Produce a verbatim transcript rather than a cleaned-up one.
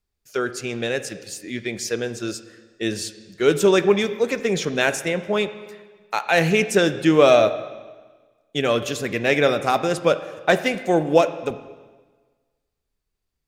thirteen minutes if you think Simmons is is good. So like when you look at things from that standpoint, I, I hate to do a, you know, just like a negative on the top of this, but I think for what the